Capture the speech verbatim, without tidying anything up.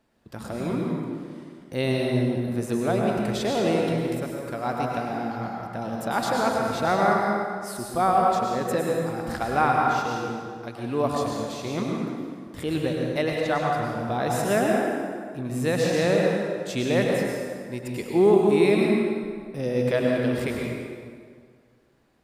את החיים. וזה אולי מתקשר לי, כי אני קצת קראתי את ההרצאה שלך, ושם סופר שבעצם ההתחלה של הגילוח של נשים התחיל ב-אלף תשע מאות וארבע עשרה עם זה שג'ילט נתקעו עם כאלה מגלחים.